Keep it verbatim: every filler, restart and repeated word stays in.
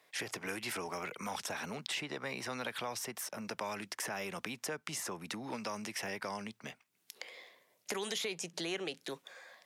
Das ist vielleicht eine blöde Frage, aber macht es auch einen Unterschied, wenn in so einer Klasse jetzt ein paar Leute sagen noch ein bisschen etwas, so wie du, und andere sagen gar nichts mehr? Der Unterschied sind die Lehrmittel.